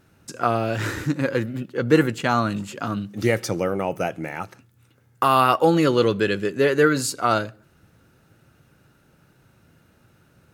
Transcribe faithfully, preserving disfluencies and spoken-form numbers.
Uh, a, a bit of a challenge. Um, Do you have to learn all that math? Uh, only a little bit of it. There, there was. Uh,